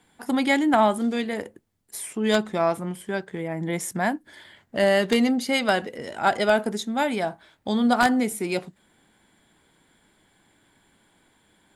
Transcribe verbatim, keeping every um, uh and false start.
aklıma geldiğinde ağzım böyle suya akıyor, ağzımın suyu akıyor yani resmen. Ee, benim şey var, e, ev arkadaşım var ya, onun da annesi yapıp